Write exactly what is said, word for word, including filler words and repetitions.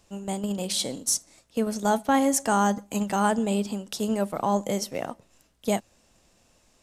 many nations. He was loved by his God, and God made him king over all Israel. Yet